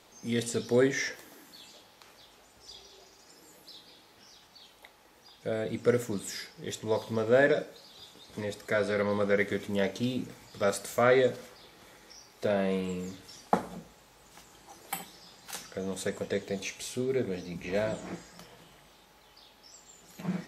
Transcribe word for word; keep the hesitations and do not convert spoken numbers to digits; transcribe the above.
Este apoios uh, e parafusos. Este bloco de madeira, neste caso era uma madeira que eu tinha aqui, um pedaço de faia, tem, não sei quanto é que tem de espessura, mas digo já,